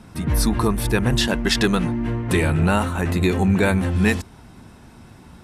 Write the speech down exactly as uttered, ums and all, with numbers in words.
die Zukunft der Menschheit bestimmen. Der nachhaltige Umgang mit